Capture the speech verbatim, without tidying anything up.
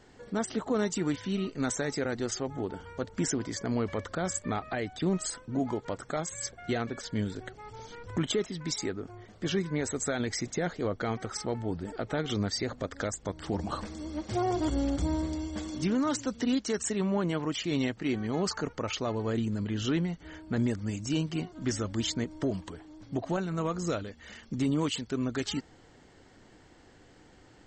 Нас легко найти в эфире на сайте Радио Свобода. Подписывайтесь на мой подкаст на iTunes, Google Podcasts, Яндекс.Мьюзик. Включайтесь в беседу. Пишите мне в социальных сетях и в аккаунтах Свободы, а также на всех подкаст-платформах. девяносто третья церемония вручения премии «Оскар» прошла в аварийном режиме на медные деньги без обычной помпы. Буквально на вокзале, где не очень-то многочисленные